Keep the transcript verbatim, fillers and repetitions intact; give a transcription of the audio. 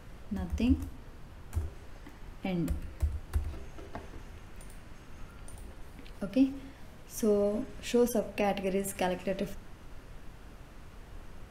nothing, end. Okay, so show subcategories calculative.